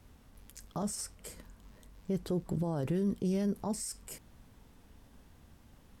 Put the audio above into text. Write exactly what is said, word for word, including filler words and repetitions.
Ask. Jeg tok Varun i en ask.